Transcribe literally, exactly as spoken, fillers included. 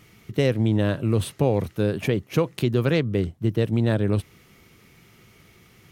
determina lo sport, cioè ciò che dovrebbe determinare lo sport